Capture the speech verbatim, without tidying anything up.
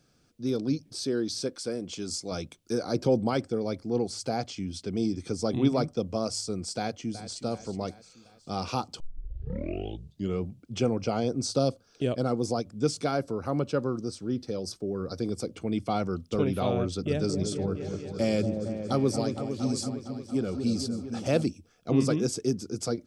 the Elite Series six inch is like, I told Mike they're like little statues to me, because like mm-hmm. we like the busts and statues Statue, and stuff statue, from like uh, Hot you know, Gentle Giant and stuff. Yep. And I was like, this guy, for how much ever this retails for, I think it's like twenty-five or thirty dollars at the yeah, Disney yeah, store. Yeah, yeah, yeah. And I was like, he's, you know, he's heavy. I was mm-hmm. like, this, it's, it's like,